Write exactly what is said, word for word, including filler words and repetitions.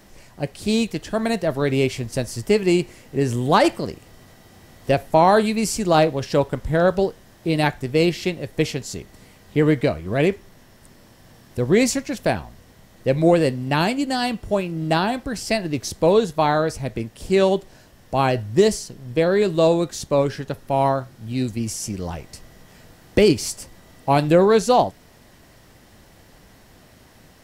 A key determinant of radiation sensitivity, it is likely that far U V C light will show comparable inactivation efficiency. Here we go. You ready? The researchers found that more than ninety-nine point nine percent of the exposed virus had been killed by this very low exposure to far U V C light. Based on their result,